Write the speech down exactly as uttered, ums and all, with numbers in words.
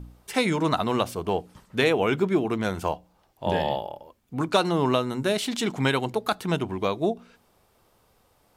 세율은 안 올랐어도 내 월급이 오르면서 어, 네. 물가는 올랐는데 실질 구매력은 똑같음에도 불구하고